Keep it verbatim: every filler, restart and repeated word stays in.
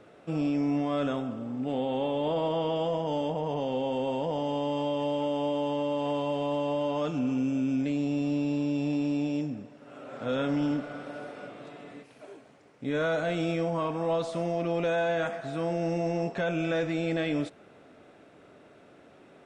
ولا الضالين آمين. يا أيها الرسول لا يحزنك الذين يسرون